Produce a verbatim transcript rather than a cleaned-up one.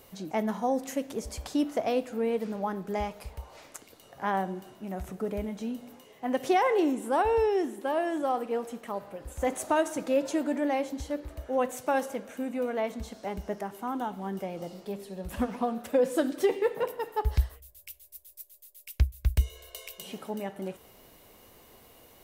And the whole trick is to keep the eight red and the one black, um, you know, for good energy. And the peonies, those, those are the guilty culprits. It's supposed to get you a good relationship, or it's supposed to improve your relationship, and, but I found out one day that it gets rid of the wrong person too. She called me up the next